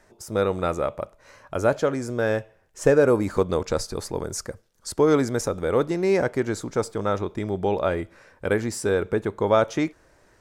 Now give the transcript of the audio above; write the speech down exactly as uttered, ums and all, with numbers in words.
smerom na západ. A začali sme severovýchodnou časťou Slovenska. Spojili sme sa dve rodiny a keďže súčasťou nášho tímu bol aj režisér Peťo Kováčik,